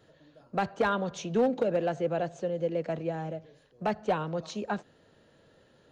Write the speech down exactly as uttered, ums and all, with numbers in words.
Battiamoci dunque per la separazione delle carriere, battiamoci a